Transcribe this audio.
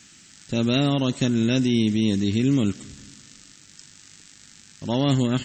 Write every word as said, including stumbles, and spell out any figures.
تبارك الذي بيده الملك. رواه أحمد